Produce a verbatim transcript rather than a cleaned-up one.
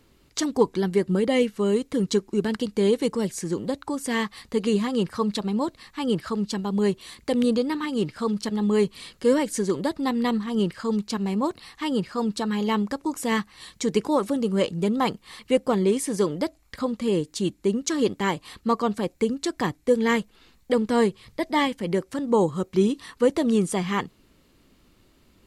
Trong cuộc làm việc mới đây với Thường trực Ủy ban Kinh tế về quy hoạch sử dụng đất quốc gia thời kỳ hai nghìn không trăm hai mươi mốt đến hai nghìn không trăm ba mươi, tầm nhìn đến năm hai nghìn không trăm năm mươi, kế hoạch sử dụng đất năm năm hai nghìn không trăm hai mươi mốt đến hai nghìn không trăm hai mươi lăm cấp quốc gia, Chủ tịch Quốc hội Vương Đình Huệ nhấn mạnh, việc quản lý sử dụng đất không thể chỉ tính cho hiện tại mà còn phải tính cho cả tương lai. Đồng thời, đất đai phải được phân bổ hợp lý với tầm nhìn dài hạn.